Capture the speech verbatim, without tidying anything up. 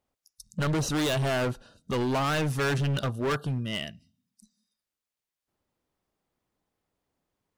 Number three, I have the live version of Working Man.